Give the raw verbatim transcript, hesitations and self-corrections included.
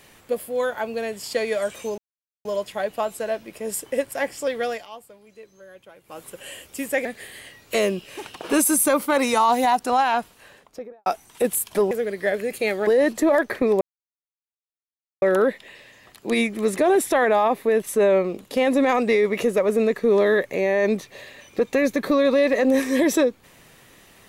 before, I'm going to show you our cool little tripod setup because it's actually really awesome. We didn't bring our tripod, so two seconds. And this is so funny, y'all. You have to laugh. Check it out. It's the, I'm going to grab the camera. Lid to our cooler. We was going to start off with some cans of Mountain Dew because that was in the cooler, and but there's the cooler lid, and then there's a